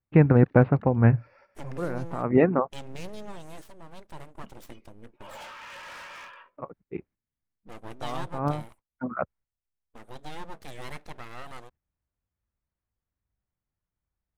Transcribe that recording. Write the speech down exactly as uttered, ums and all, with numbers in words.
ciento mil pesos por mes. Hombre, sí, estaba bien, ¿no? El mínimo en ese momento eran cuatrocientos mil pesos. Okay. Me acuerdo ya porque, me acuerdo ya porque yo era el que pagaba la luz.